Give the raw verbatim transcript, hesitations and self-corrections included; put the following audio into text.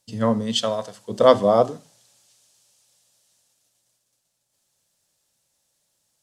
que realmente a lata ficou travada.